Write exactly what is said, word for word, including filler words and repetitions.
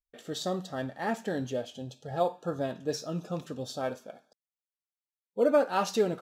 for some time after ingestion to help prevent this uncomfortable side effect. What about osteonecrosis